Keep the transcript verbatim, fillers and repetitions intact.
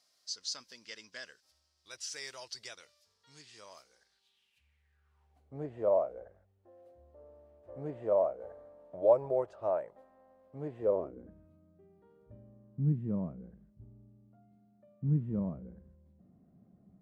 of something getting better. Let's say it all together. Melhor. Melhor. Melhor. One more time. Melhor. Melhor. Melhor.